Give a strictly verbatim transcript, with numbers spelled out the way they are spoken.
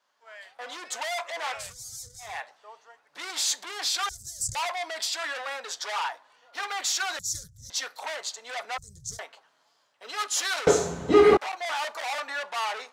and you dwell in our land. Be, be assured of this. God will make sure your land is dry. He'll make sure that you're quenched and you have nothing to drink. And you choose. You can put more alcohol into your body.